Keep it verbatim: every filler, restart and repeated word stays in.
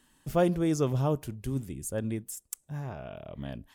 find ways of how to do this. And it's, ah, man.